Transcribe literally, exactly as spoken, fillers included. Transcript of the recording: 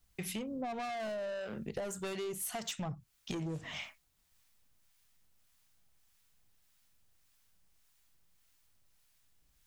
bir film ama biraz böyle saçma geliyor.